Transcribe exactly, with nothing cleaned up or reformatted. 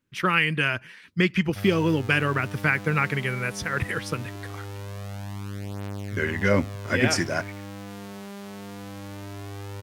trying to make people feel a little better about the fact they're not going to get in that Saturday or Sunday car. There you go. I yeah. can see that.